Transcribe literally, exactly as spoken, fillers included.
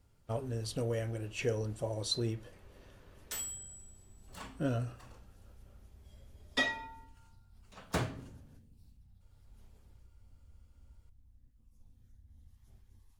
out, and there's no way I'm going to chill and fall asleep. Uh,